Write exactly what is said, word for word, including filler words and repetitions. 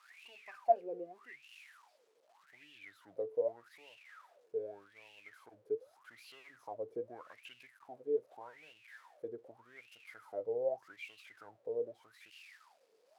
Chacun partage la vérité. Oui, je suis d'accord avec toi. Euh, genre, le fait d'être tout seul, ça va t'aider à te découvrir toi-même. Et découvrir tes préférences, les choses que tu n'aimes pas, les choses que